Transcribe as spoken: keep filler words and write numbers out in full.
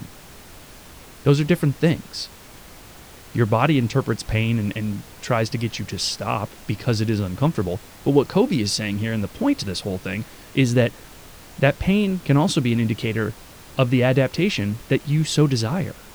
Those are different things. Your body interprets pain and, and tries to get you to stop because it is uncomfortable. But what Covey is saying here, and the point to this whole thing, is that that pain can also be an indicator of the adaptation that you so desire.